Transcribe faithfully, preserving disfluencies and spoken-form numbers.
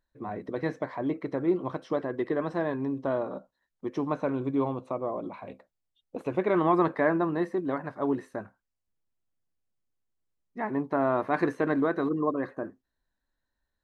معايا تبقى كده اسمك حليت كتابين وما خدتش وقت قد كده، مثلا ان انت بتشوف مثلا الفيديو وهو متسرع ولا حاجه. بس الفكره ان معظم الكلام ده مناسب لو احنا في اول السنه. يعني انت في اخر السنه دلوقتي اظن الوضع يختلف.